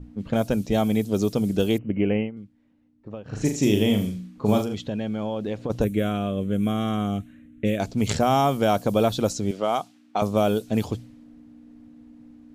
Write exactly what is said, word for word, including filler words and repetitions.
מבחינת הנטייה המינית והזהות המגדרית בגילאים כבר יחסית צעירים. כמובן זה משתנה מאוד איפה אתה גר ומה התמיכה והקבלה של הסביבה, אבל אני חושב